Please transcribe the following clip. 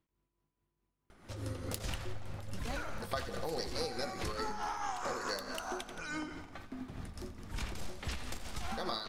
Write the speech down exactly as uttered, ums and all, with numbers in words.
If I can only aim, that'd be great. There we go. Come on.